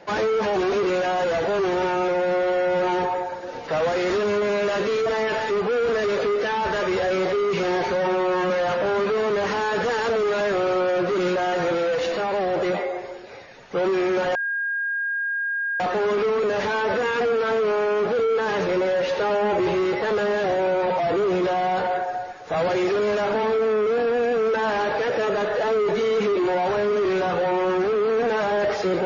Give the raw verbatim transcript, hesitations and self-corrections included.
فويل للذين يكتبون الكتاب بأيديهم ثم يقولون هذا من عند الله ليشتروا به ثم يقولون هذا من عند الله ليشتروا به ثمنا قليلا فويل لهم مما كتبت أيديهم وويل لهم مما يكسبون